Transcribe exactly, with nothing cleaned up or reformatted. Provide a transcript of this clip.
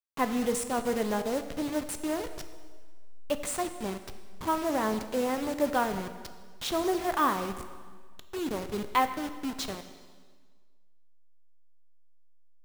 Have you discovered another kindred spirit? Excitement hung around Anne like a garment, shone in her eyes, kindled in every feature.